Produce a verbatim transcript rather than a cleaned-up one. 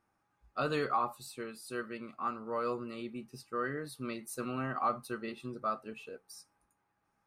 Other officers serving on Royal Navy destroyers made similar observations about their ships.